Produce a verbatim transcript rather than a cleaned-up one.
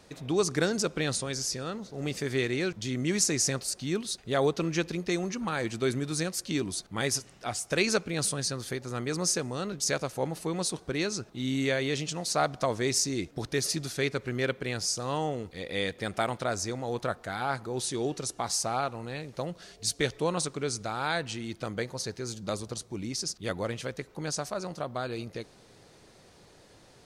Duas grandes apreensões esse ano, uma em fevereiro de mil e seiscentos quilos e a outra no dia trinta e um de maio de dois mil e duzentos quilos. Mas as três apreensões sendo feitas na mesma semana, de certa forma, foi uma surpresa e aí a gente não sabe, talvez, se por ter sido feita a primeira apreensão, é, é, tentaram trazer uma outra carga ou se outras passaram, né? Então, despertou a nossa curiosidade e também, com certeza, das outras polícias e agora a gente vai ter que começar a fazer um trabalho aí